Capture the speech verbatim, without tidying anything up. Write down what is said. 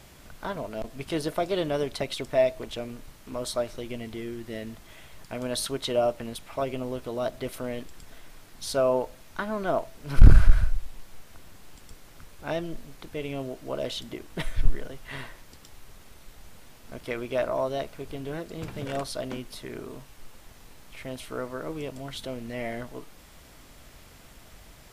I don't know, because if I get another texture pack, which I'm most likely going to do, then I'm going to switch it up and it's probably going to look a lot different. So, I don't know. I'm debating on what I should do, really. Okay, we got all that cooking. Do I have anything else I need to transfer over? Oh, we got more stone there. Well,